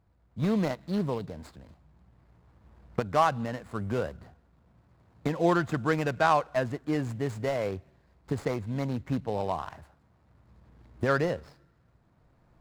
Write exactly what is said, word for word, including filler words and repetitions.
You meant evil against me, but God meant it for good, in order to bring it about as it is this day, to save many people alive. There it is.